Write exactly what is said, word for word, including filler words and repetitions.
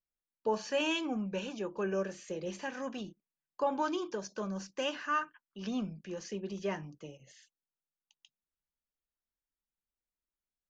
Poseen un bello color cereza rubí, con bonitos tonos teja, limpios y brillantes.